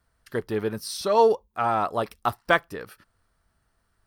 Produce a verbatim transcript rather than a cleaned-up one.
descriptive, and it's so uh, like effective.